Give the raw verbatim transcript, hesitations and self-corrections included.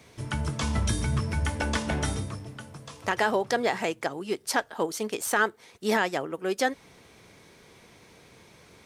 大家好，今日係九月七號星期三，以下由陸女珍